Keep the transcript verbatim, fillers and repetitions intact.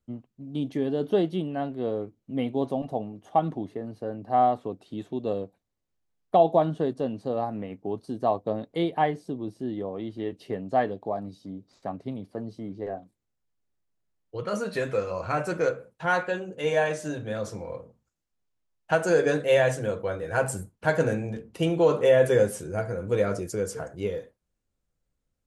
嗯，你觉得最近那个美国总统川普先生他所提出的高关税政策和美国制造跟 A I 是不是有一些潜在的关系？想听你分析一下。我倒是觉得哦，它这个它跟 A I 是没有什么，它这个跟 A I 是没有关联，它只它可能听过 A I 这个词，它可能不了解这个产业。